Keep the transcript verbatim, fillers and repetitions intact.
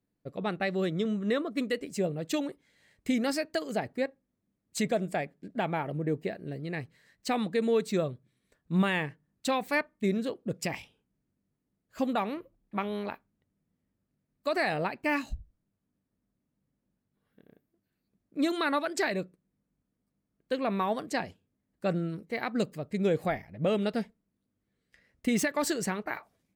phải có bàn tay vô hình. Nhưng nếu mà kinh tế thị trường nói chung ấy, thì nó sẽ tự giải quyết. Chỉ cần phải đảm bảo được một điều kiện là như này. Trong một cái môi trường mà cho phép tín dụng được chảy, không đóng băng lại, có thể là lãi cao, nhưng mà nó vẫn chảy được, tức là máu vẫn chảy, cần cái áp lực và cái người khỏe để bơm nó thôi, thì sẽ có sự sáng tạo.